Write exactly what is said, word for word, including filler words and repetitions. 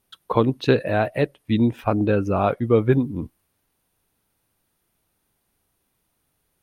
konnte er Edwin van der Sar überwinden.